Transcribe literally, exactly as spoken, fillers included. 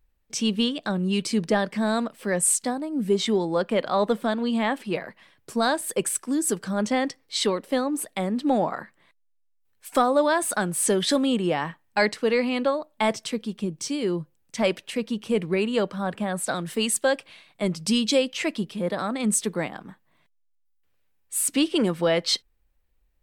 T V on YouTube dot com for a stunning visual look at all the fun we have here, plus exclusive content, short films, and more. Follow us on social media. Our Twitter handle, at Tricky Kid two, type Tricky Kid Radio Podcast on Facebook, and D J Tricky Kid on Instagram. Speaking of which,